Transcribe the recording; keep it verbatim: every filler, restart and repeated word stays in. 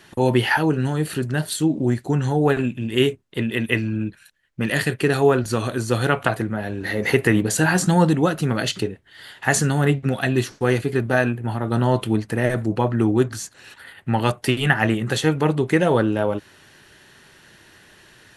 هو بيحاول ان هو يفرض نفسه ويكون هو الايه ال ال ال من الاخر كده، هو الظاه- الظاهره بتاعت الم- الحته دي. بس انا حاسس ان هو دلوقتي ما بقاش كده. حاسس ان هو نجمه قل شويه، فكره بقى المهرجانات والتراب وبابلو ويجز مغطيين عليه. انت شايف برضو كده ولا ولا؟